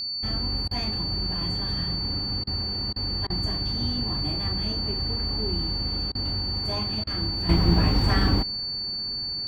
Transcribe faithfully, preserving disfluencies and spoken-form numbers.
แฟนของคุณบาสล่ะคะหลังจากที่หมอแนะนำให้ไปพูดคุยแจ้งให้ทางแฟนคุณบาสทราบ